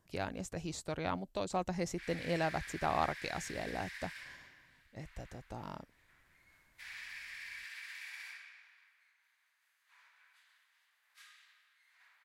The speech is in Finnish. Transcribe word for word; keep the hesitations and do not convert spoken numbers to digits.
ja sitä historiaa, mutta toisaalta he sitten elävät sitä arkea siellä, että, että tota,